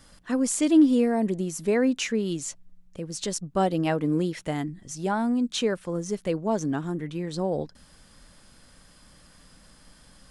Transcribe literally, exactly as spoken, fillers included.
I was sitting here under these very trees. They was just budding out in leaf then, as young and cheerful as if they wasn't a hundred years old.